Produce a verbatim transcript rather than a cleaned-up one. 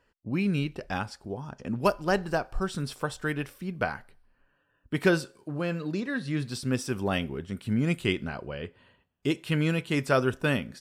We need to ask why and what led to that person's frustrated feedback. Because when leaders use dismissive language and communicate in that way, it communicates other things.